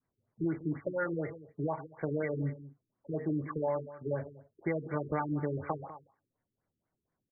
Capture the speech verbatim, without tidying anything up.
we can firmly whack away, heading towards the Piedra Grande Hut.